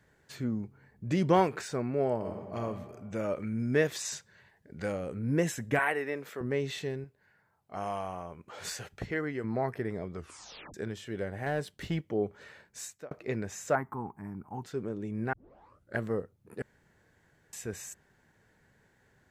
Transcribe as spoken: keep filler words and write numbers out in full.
to debunk some more of the myths, the misguided information, um, superior marketing of the industry that has people stuck in the cycle and ultimately not ever